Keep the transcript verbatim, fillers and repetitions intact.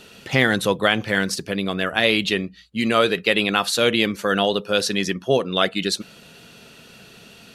parents or grandparents, depending on their age, and you know that getting enough sodium for an older person is important, like you just